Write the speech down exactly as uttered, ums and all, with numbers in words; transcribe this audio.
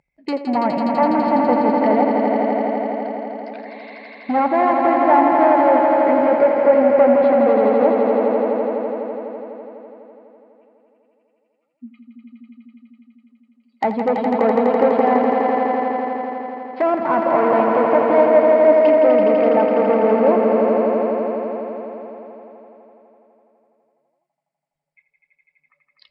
Take more information to click correct. यहाँ पर आपको एग्जाम से रिलेटेड कोई इंफॉर्मेशन दे रही है। एजुकेशन क्वालिफिकेशन, फॉर्म आप ऑनलाइन कैसे अप्लाई कर सकते हैं इसकी पूरी डिटेल आपको दे रही है।